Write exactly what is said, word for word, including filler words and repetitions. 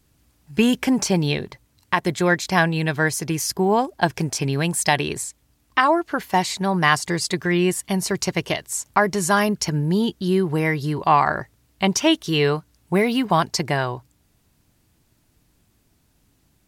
Be continued at the Georgetown University School of Continuing Studies. Our professional master's degrees and certificates are designed to meet you where you are and take you where you want to go.